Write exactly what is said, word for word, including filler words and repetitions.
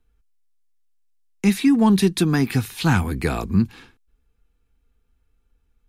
If you wanted to make a flower garden,